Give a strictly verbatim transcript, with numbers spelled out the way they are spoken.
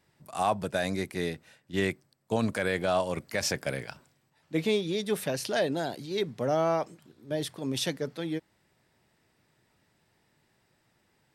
آپ بتائیں گے کہ یہ کون کرے گا اور کیسے کرے گا؟ دیکھیں یہ جو فیصلہ ہے نا یہ بڑا، میں اس کو ہمیشہ کہتا ہوں یہ